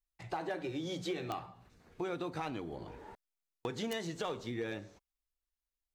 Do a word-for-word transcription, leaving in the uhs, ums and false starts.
大家给个意见嘛，不要都看着我嘛。我今天是召集人，